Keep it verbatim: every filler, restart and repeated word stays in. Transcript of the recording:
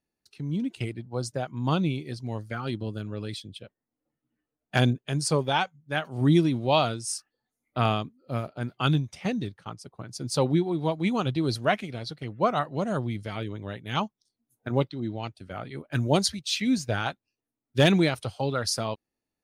communicated was that money is more valuable than relationship. And and so that that really was um, uh, an unintended consequence. And so we, we what we want to do is recognize, okay, what are what are we valuing right now, and what do we want to value? And once we choose that, then we have to hold ourselves